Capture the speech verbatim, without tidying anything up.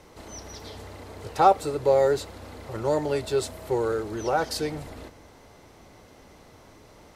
The tops of the bars are normally just for relaxing